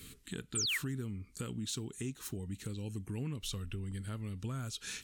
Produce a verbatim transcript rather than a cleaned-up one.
get the freedom that we so ache for because all the grown-ups are doing and having a blast.